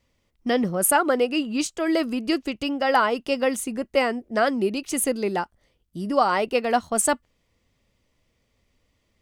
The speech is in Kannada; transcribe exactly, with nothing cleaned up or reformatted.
ನನ್ ಹೊಸ ಮನೆಗೆ ಇಷ್ಟೊಳ್ಳೆ ವಿದ್ಯುತ್ ಫಿಟ್ಟಿಂಗ್‌ಗಳ್ ಆಯ್ಕೆಗಳ್ ಸಿಗುತ್ತೆ ಅಂತ ನಾನ್ ನಿರೀಕ್ಷಿಸಿರ್ಲಿಲ್ಲ. ಇದು ಆಯ್ಕೆಗಳ ಹೊಸ